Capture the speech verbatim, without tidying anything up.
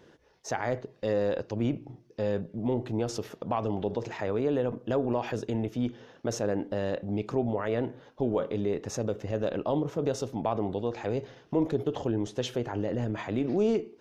ساعات الطبيب ممكن يصف بعض المضادات الحيويه لو لاحظ ان في مثلا ميكروب معين هو اللي تسبب في هذا الامر، فبيصف بعض المضادات الحيويه. ممكن تدخل المستشفى يتعلق لها محاليل